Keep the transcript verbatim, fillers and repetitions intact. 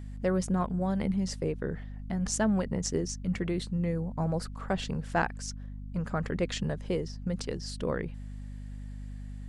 there was not one in his favor, and some witnesses introduced new, almost crushing facts in contradiction of his, Mitya's, story.